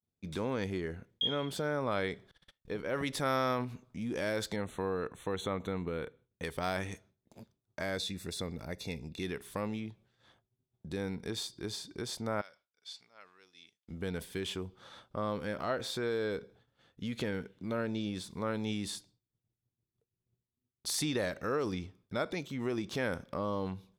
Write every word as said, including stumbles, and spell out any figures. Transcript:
you doing here? You know what I'm saying? Like, if every time you asking for, for something, but if I ask you for something, I can't get it from you, then it's it's it's not it's not really beneficial. Um, and Art said you can learn these learn these see that early, and I think you really can. Um,